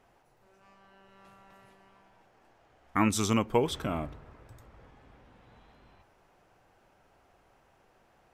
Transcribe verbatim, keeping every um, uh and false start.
Answers on a postcard.